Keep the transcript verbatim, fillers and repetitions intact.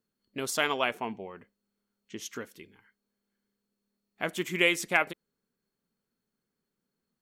No sign of life on board. Just drifting there. After two days, the captain